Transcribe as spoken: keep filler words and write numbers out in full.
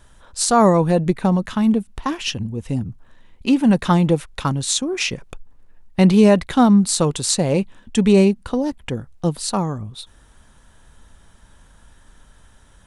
Sorrow had become a kind of passion with him, even a kind of connoisseurship, and he had come, so to say, to be a collector of sorrows.